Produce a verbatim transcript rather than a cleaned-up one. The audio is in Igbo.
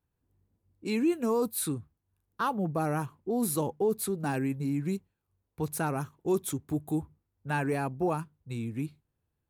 iri na otu amụbara ụzọ otu narị na iri pụtara otu puku, narị abụọ na iri.